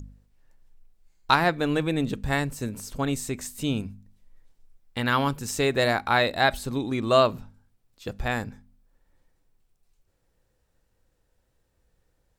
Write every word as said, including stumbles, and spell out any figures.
I have been living in Japan since twenty sixteen, and I want to say that I absolutely love Japan.